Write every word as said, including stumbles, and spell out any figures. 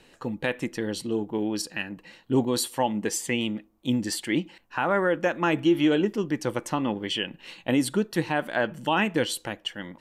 competitors' logos and logos from the same industry. However, that might give you a little bit of a tunnel vision, and it's good to have a wider spectrum